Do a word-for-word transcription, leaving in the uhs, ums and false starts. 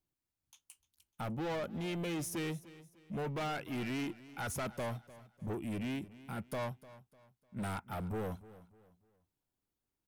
abụọ n'ime ise mụbaa iri asatọ bụ iri atọ na abụọ.